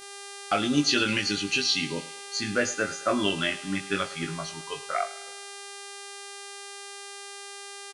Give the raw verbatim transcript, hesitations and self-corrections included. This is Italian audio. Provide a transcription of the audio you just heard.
All'inizio del mese successivo, Sylvester Stallone mette la firma sul contratto.